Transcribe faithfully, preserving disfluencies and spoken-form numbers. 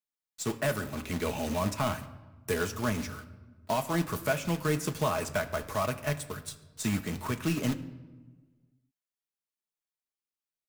so everyone can go home on time. There's Grainger, offering professional-grade supplies backed by product experts, so you can quickly and